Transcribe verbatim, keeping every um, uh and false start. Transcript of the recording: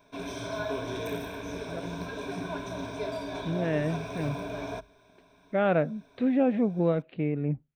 É, então. Cara, tu já jogou aquele?